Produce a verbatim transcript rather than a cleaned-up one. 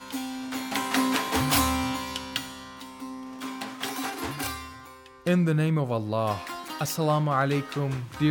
In the name of Allah. Assalamu alaikum, dear